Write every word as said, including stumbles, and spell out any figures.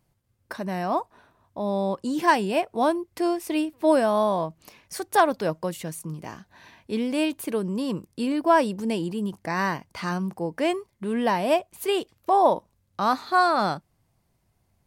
가나요? 어, 이하이의 원, 투, 쓰리, 포요. 숫자로 또 엮어주셨습니다. 일일칠오님, 일과 이분의 일이니까 다음 곡은 룰라의 쓰리, 포. 아하.